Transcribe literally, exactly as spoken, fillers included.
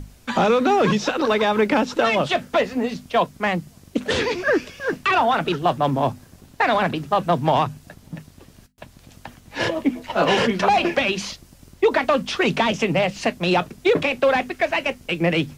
I don't know. He sounded like Abbott and Costello. Mind your business, joke man. I don't want to be loved no more. I don't want to be loved no more. Play bass. You got those three guys in there set me up. You can't do that because I get dignity.